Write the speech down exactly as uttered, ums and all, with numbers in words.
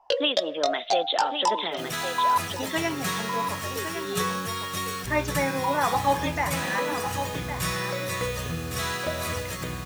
Please leave your message after the tone. นี่ก็ยังเห็นทำตัวปกติดีใครจะไปรู้ล่ะว่าเขาคิดแบบนั้น